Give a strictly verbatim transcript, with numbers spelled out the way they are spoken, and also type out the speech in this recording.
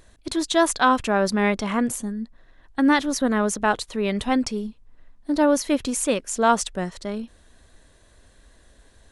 It was just after I was married to Hanson, and that was when I was about three and twenty, and I was fifty-six last birthday.